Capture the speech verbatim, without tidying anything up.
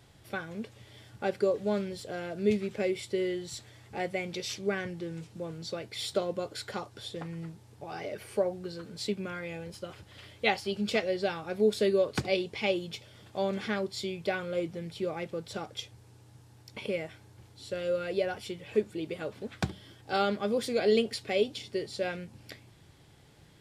found. I've got ones, uh, movie posters, uh, then just random ones like Starbucks cups and uh, frogs and Super Mario and stuff. Yeah, so you can check those out. I've also got a page on how to download them to your iPod Touch here. So uh, yeah, that should hopefully be helpful. Um, I've also got a links page that's um,